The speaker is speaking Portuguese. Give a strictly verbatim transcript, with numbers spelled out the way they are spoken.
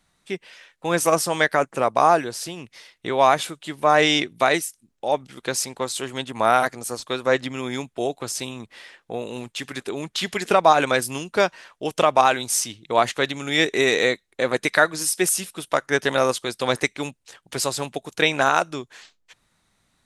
que com relação ao mercado de trabalho, assim, eu acho que vai, vai, óbvio que assim, com o surgimento de máquinas, essas coisas, vai diminuir um pouco, assim, um, um tipo de, um tipo de trabalho, mas nunca o trabalho em si. Eu acho que vai diminuir, é, é, é, vai ter cargos específicos para determinadas coisas, então vai ter que um, o pessoal ser um pouco treinado